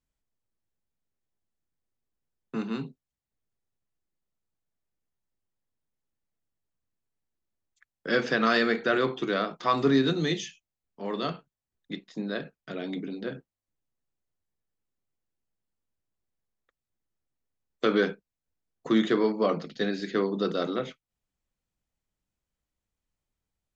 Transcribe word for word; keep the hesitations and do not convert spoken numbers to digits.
Hı hı. E, fena yemekler yoktur ya. Tandır yedin mi hiç? Orada. Gittiğinde herhangi birinde. Tabii. Kuyu kebabı vardır. Denizli kebabı da derler.